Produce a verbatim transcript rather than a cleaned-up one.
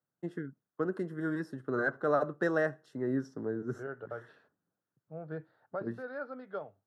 A gente, quando que a gente viu isso? Tipo, na época lá do Pelé tinha isso, mas... Verdade. Vamos ver. Mas beleza, amigão.